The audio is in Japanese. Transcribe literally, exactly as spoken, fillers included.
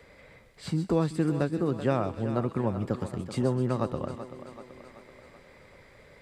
浸透はしてるんだけど、じゃあホンダの車見たかさ、一度も見なかったから。